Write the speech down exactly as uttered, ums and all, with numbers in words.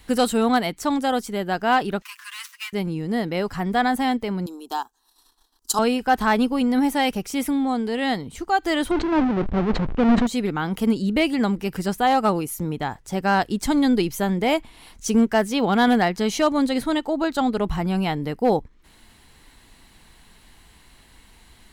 그저 조용한 애청자로 지내다가 이렇게 글을 쓰게 된 이유는 매우 간단한 사연 때문입니다. 저희가 다니고 있는 회사의 객실 승무원들은 휴가들을 소진하지 못하고 적게는 수십 일, 많게는 이백 일 넘게 그저 쌓여가고 있습니다. 제가 이천 년도 입사인데 지금까지 원하는 날짜에 쉬어본 적이 손에 꼽을 정도로 반영이 안 되고